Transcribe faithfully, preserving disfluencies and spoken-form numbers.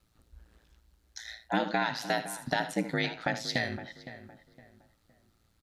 Oh gosh, that's that's a great question.